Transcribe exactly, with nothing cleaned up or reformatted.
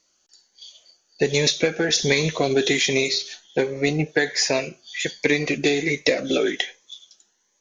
The newspaper's main competition is the "Winnipeg Sun", a print daily tabloid.